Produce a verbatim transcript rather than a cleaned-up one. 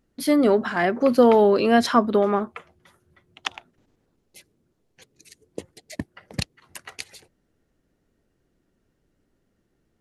煎牛排步骤应该差不多吗？